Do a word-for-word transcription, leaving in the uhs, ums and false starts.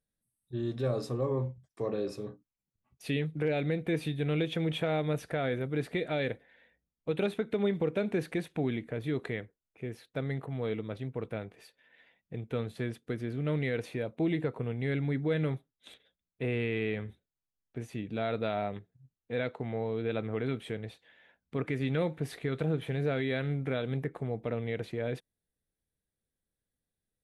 Y ya, solo por eso. Sí, realmente sí, yo no le eché mucha más cabeza, pero es que, a ver, otro aspecto muy importante es que es pública, ¿sí o qué? Que es también como de los más importantes. Entonces, pues es una universidad pública con un nivel muy bueno. Eh, pues sí, la verdad, era como de las mejores opciones. Porque si no, pues qué otras opciones habían realmente como para universidades.